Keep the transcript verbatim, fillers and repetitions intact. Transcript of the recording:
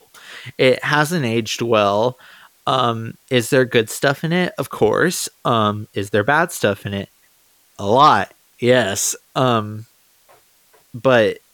It hasn't aged well. Um, is there good stuff in it? Of course. Um, is there bad stuff in it? A lot. Yes. Um, but